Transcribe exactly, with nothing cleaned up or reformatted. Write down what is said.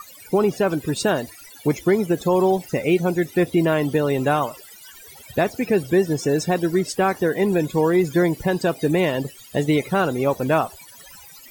twenty-seven percent, which brings the total to eight hundred fifty-nine billion dollars. That's because businesses had to restock their inventories during pent-up demand as the economy opened up.